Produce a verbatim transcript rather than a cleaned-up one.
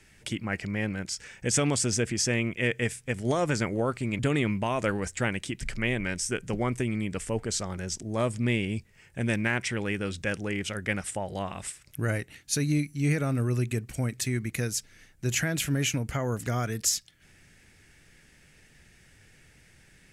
keep my commandments. It's almost as if he's saying, if if love isn't working, and don't even bother with trying to keep the commandments, that the one thing you need to focus on is love me, and then naturally those dead leaves are going to fall off. Right. So you, you hit on a really good point too, because the transformational power of God, it's